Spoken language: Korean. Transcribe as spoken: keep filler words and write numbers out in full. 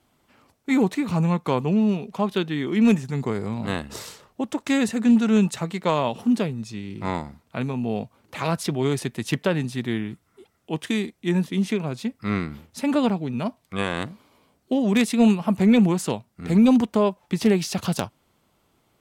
이게 어떻게 가능할까? 너무 과학자들이 의문이 드는 거예요. 네. 어떻게 세균들은 자기가 혼자인지 어. 아니면 뭐 다 같이 모여있을 때 집단인지를 어떻게 얘네들 인식을 하지? 음. 생각을 하고 있나? 네. 어, 우리 지금 한 백 명 모였어. 음. 백 명부터 빛을 내기 시작하자.